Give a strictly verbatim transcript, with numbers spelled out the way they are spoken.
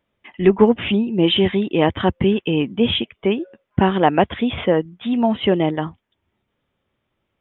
Le groupe fuit, mais Jerry est attrapé et déchiqueté par la matrice dimensionnelle.